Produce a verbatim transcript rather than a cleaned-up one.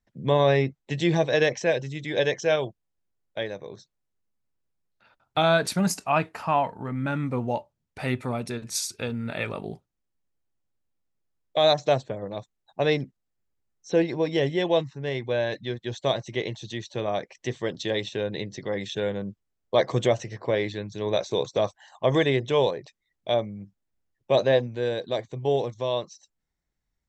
My, did you have Edexcel? Did you do Edexcel A levels? Uh, to be honest, I can't remember what paper I did in A level. Oh, that's that's fair enough. I mean, so y- well, yeah, year one for me, where you're you're starting to get introduced to like differentiation, integration, and like quadratic equations and all that sort of stuff. I really enjoyed. Um, but then the like the more advanced